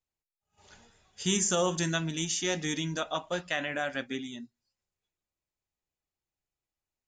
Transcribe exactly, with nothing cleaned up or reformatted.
He served in the militia during the Upper Canada Rebellion.